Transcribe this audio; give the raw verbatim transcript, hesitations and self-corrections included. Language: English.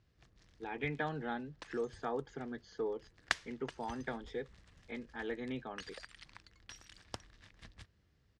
Ladintown Run flows south from its source into Fawn Township in Allegheny County.